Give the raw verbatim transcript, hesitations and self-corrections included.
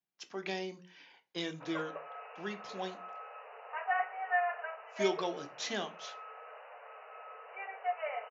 per game, and their three-point field goal attempts